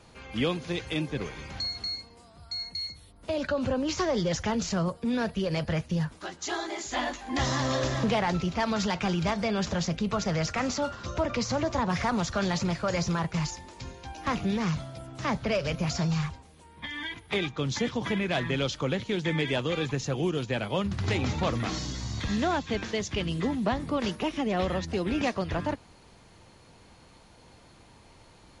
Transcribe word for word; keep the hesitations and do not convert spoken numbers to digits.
y once en Teruel. El compromiso del descanso no tiene precio. Colchones Aznar. Garantizamos la calidad de nuestros equipos de descanso porque solo trabajamos con las mejores marcas. Aznar, atrévete a soñar. El Consejo General de los Colegios de Mediadores de Seguros de Aragón te informa. No aceptes que ningún banco ni caja de ahorros te obligue a contratar